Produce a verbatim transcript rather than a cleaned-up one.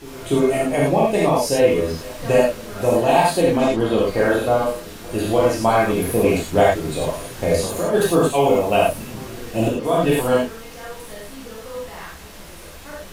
To, and, and one thing I'll say is that the last thing Mike Rizzo cares about is what his minor league affiliates records are. Okay, so Fredericksburg's oh and eleven, and the run different